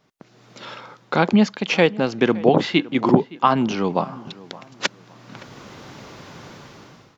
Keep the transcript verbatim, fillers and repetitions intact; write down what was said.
как мне скачать на сбербоксе игру анджела